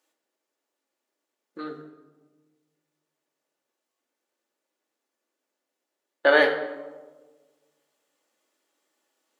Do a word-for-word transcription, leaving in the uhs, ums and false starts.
إمم. تمام.